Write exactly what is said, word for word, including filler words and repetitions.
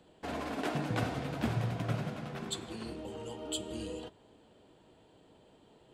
To be or not to be.